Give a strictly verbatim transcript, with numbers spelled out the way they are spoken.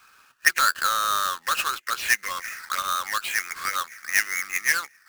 Итак, большое спасибо Максиму за его мнение.